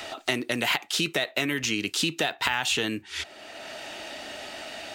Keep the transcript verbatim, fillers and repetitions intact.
and, and to ha- keep that energy, to keep that passion.